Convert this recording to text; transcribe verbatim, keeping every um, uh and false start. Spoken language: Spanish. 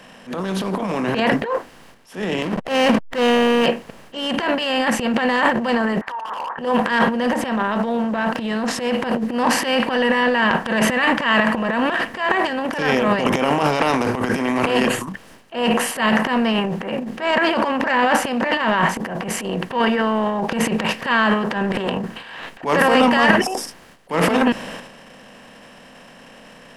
También son comunes. ¿Cierto? Sí. Este, y también así empanadas, bueno, de todo. Lo- ah, una que se llamaba bomba, que yo no sé, pa- no sé cuál era la, pero esas eran caras, como eran más caras, yo nunca la Sí, probé. porque eran más grandes, porque tienen más Ex- relleno. exactamente. Pero yo compraba siempre la básica, que sí, pollo, que sí, pescado también. ¿Cuál Pero fue de la carne, más, cuál fue la ujú,